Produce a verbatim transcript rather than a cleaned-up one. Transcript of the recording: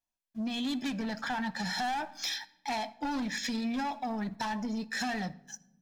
Nei libri delle cronache Her è o il figlio o il padre di Caleb.